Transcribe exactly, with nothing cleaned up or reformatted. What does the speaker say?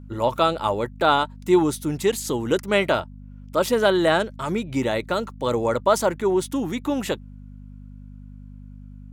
लोकांक आवडटा ते वस्तूंचेर सवलत मेळटा, तशें जाल्ल्यान आमी गिरायकांक परवडपासारक्यो वस्तू विकूंक शक